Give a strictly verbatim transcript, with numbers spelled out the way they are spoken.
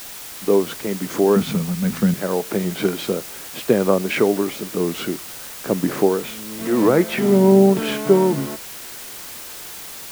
those came before us. And my friend Harold Payne says, uh, stand on the shoulders of those who come before us. You write your own story.